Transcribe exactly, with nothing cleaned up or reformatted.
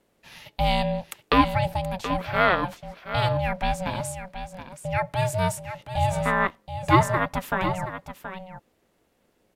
Um, everything that you have in your business, your business is not, does not define your